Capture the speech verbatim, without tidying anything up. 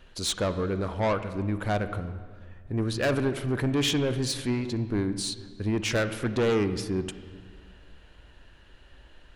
discovered in the heart of the new catacomb, and it was evident from the condition of his feet and boots that he had tramped for days through the